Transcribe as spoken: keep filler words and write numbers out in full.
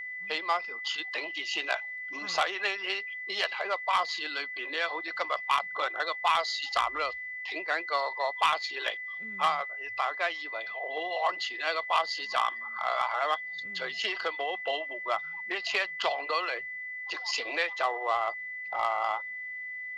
起碼條柱頂住先啊，唔使呢呢呢日喺個巴士裏邊咧，好似今日八個人喺個巴士站嗰度挺緊個個巴士嚟，嗯、啊！大家以為好安全喺個巴士站，係係嘛？隨之佢冇保護㗎，呢車撞到嚟，直情咧就啊啊